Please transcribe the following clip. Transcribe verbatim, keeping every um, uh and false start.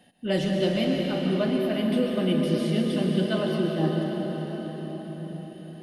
L'Ajuntament aprovà diferents urbanitzacions en tota la ciutat.